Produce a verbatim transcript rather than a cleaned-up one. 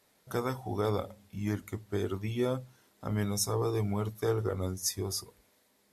cada jugada , y el que perdía amenazaba de muerte al ganancioso .